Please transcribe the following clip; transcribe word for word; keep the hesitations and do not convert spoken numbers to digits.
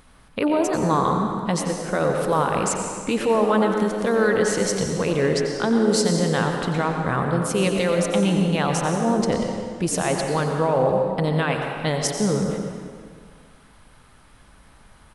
It wasn't long, as the crow flies, before one of the third assistant waiters unloosened enough to drop around and see if there was anything else I wanted, besides one roll and a knife and a spoon.